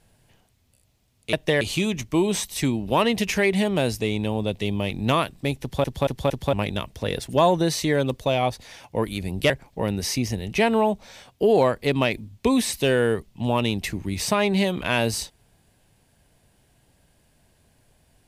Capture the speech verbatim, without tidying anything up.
Get their huge boost to wanting to trade him, as they know that they might not make the play, the play, the play, the play, might not play as well this year in the playoffs, or even get, or in the season in general, or it might boost their wanting to re-sign him, as